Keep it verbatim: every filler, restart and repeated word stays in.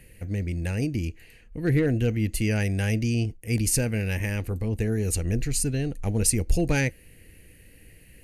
maybe ninety. Over here in W T I, ninety, eighty-seven and a half are both areas I'm interested in. I want to see a pullback